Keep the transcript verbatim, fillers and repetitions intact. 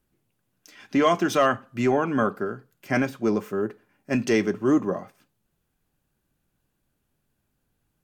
The authors are Bjorn Merker, Kenneth Williford, and David Rudroth.